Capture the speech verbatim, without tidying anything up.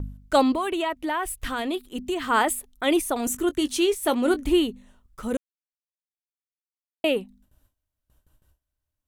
कंबोडियातला स्थानिक इतिहास आणि संस्कृतीची समृद्धी खरोखर आहे.